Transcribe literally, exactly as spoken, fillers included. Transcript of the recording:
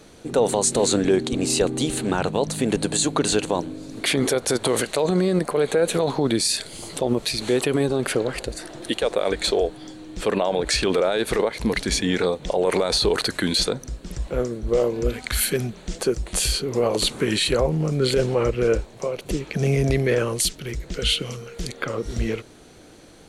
Het alvast als een leuk initiatief, maar wat vinden de bezoekers ervan? Ik vind dat het over het algemeen de kwaliteit wel goed is. Het valt me precies beter mee dan ik verwacht had. Ik had eigenlijk zo voornamelijk schilderijen verwacht, maar het is hier uh, allerlei soorten kunst. Hè. Uh, wel, ik vind het wel speciaal, maar er zijn maar uh, een paar tekeningen die mij aanspreken persoonlijk. Ik hou het meer